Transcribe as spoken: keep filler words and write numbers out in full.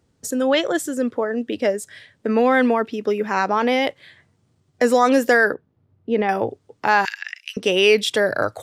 So the wait list is important because the more and more people you have on it, as long as they're, you know, uh, engaged or, or